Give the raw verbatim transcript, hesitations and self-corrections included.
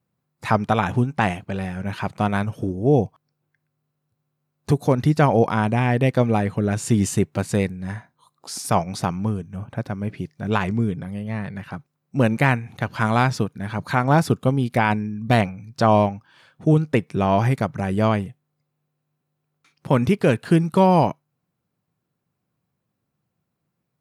ทำตลาดหุ้นแตกไปแล้วนะครับตอนนั้นโหทุกคนที่จอง โอ อาร์ ได้ได้กำไรคนละ สี่สิบเปอร์เซ็นต์ นะ สองถึงสามหมื่นเนาะถ้าจำไม่ผิดนะหลายหมื่นนะง่ายๆนะครับเหมือนกันกับครั้งล่าสุดนะครับครั้งล่าสุดก็มีการแบ่งจองหุ้นติดล้อให้กับรายย่อยผลที่เกิดขึ้นก็